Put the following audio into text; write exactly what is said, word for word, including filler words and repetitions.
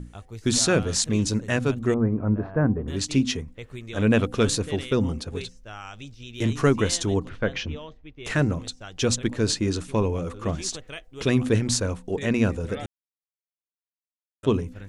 whose service means an ever-growing understanding of his teaching and an ever-closer fulfillment of it, in progress toward perfection, cannot, just because he is a follower of Christ, claim for himself or any other that he fully